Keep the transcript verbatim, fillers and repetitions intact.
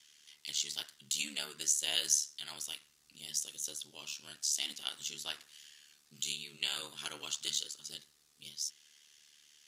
And she was like, do you know what this says? And I was like, yes, like it says wash, rinse, sanitize. And she was like, do you know how to wash dishes? I said, yes.